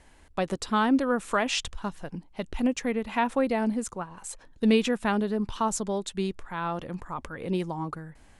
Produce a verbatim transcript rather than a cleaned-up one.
By the time the refreshed Puffin had penetrated halfway down his glass, the Major found it impossible to be proud and proper any longer.